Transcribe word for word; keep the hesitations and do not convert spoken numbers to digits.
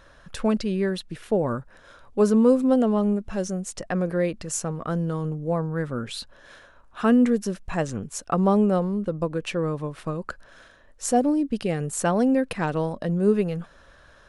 twenty years before, was a movement among the peasants to emigrate to some unknown warm rivers. Hundreds of peasants, among them the Bogocharovo folk, suddenly began selling their cattle and moving in.